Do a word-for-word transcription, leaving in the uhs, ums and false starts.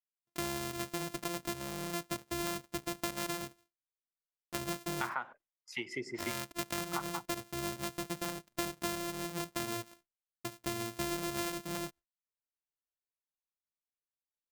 Ajá. Sí, sí, sí, sí. Ajá.